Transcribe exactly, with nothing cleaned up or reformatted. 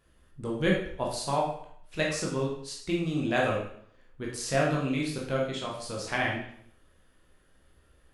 The whip of soft, flexible, stinging leather, which seldom leaves the Turkish officer's hand,